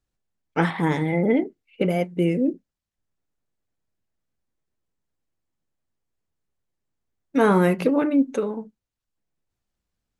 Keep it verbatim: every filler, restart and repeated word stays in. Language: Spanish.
Ajá, gracias. Ay, qué bonito.